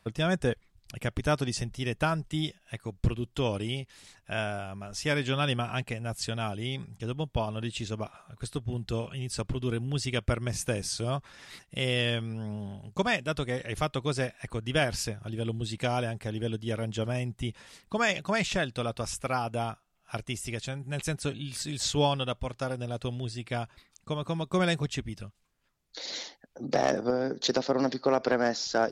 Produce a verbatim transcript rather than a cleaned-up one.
Ultimamente è capitato di sentire tanti ecco, produttori, eh, sia regionali ma anche nazionali, che dopo un po' hanno deciso, bah, a questo punto inizio a produrre musica per me stesso. E, com'è, dato che hai fatto cose ecco, diverse a livello musicale, anche a livello di arrangiamenti, com'è, com'è hai scelto la tua strada artistica? Cioè, nel senso, il, il suono da portare nella tua musica, come, come, come l'hai concepito? Beh, c'è da fare una piccola premessa.